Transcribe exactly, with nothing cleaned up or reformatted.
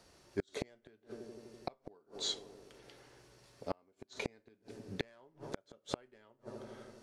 is canted upwards. Um, if it's canted down, that's upside down.